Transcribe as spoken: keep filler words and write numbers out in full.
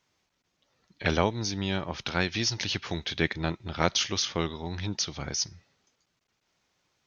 Erlauben Sie mir, auf drei wesentliche Punkte der genannten Ratsschlussfolgerungen hinzuweisen.